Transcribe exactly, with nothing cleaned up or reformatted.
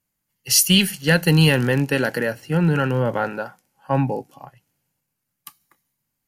Steve ya tenía en mente la creación de una nueva banda, Humble Pie.